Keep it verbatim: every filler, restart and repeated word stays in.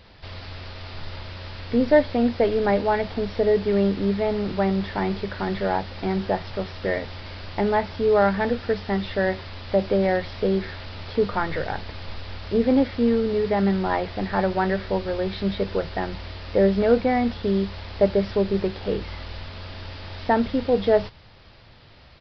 These are things that you might want to consider doing even when trying to conjure up ancestral spirits, unless you are one hundred percent sure that they are safe to conjure up. Even if you knew them in life and had a wonderful relationship with them, there is no guarantee that this will be the case. Some people just